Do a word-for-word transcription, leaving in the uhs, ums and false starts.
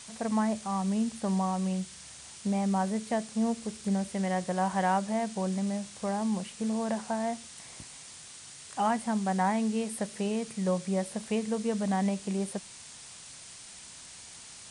फरमाए आमीन सुम्मा आमीन। मैं माज़रत चाहती हूँ, कुछ दिनों से मेरा गला ख़राब है, बोलने में थोड़ा मुश्किल हो रहा है। आज हम बनाएंगे सफ़ेद लोबिया। सफ़ेद लोबिया बनाने के लिए सब